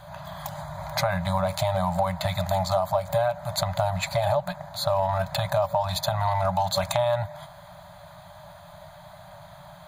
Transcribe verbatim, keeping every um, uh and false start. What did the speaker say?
Try to do what I can to avoid taking things off like that, but sometimes you can't help it. So I'm going to take off all these ten millimeter bolts I can.